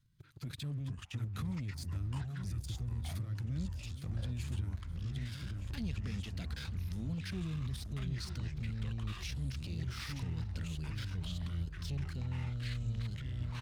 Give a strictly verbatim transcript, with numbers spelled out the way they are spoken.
To chciałbym na koniec, tak, zacytować fragment, to będzie niespodzianka. A niech będzie tak. Włączyłem do swojej ostatniej książki Szkoła Trawy, a kilka